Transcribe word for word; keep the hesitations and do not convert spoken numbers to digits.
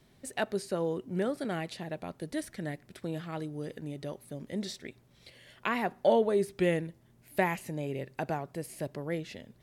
this episode, Mills and I chat about the disconnect between Hollywood and the adult film industry. I have always been fascinated about this separation.